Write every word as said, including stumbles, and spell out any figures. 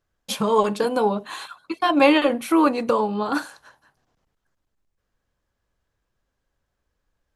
时候，我真的我我一下没忍住，你懂吗？